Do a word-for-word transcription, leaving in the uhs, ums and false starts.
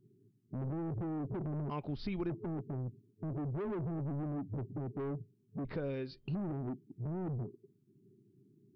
I'm going to put my uncle, see what it's thinking. Uncle Joe has a unique perspective because he wrote Handbook.